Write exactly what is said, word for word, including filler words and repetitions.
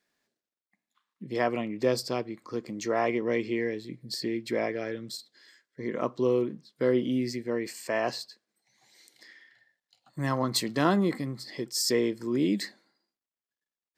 If you have it on your desktop, you can click and drag it right here, as you can see, drag items for here to upload. It's very easy, very fast. Now once you're done, you can hit Save Lead.